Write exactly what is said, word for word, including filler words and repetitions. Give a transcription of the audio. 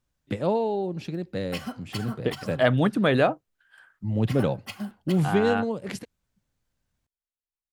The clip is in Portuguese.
Oh, não chega nem perto, não chega nem perto, sério. É muito melhor? Muito melhor. O Venom... Ah. É que